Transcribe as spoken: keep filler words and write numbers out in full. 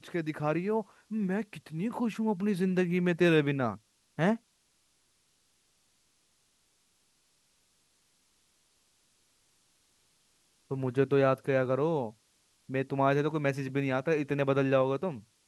के दिखा रही हो, मैं कितनी खुश हूं अपनी जिंदगी में तेरे बिना। है तो मुझे तो याद किया करो। मैं तुम्हारे से तो कोई मैसेज भी नहीं आता, इतने बदल जाओगे तुम।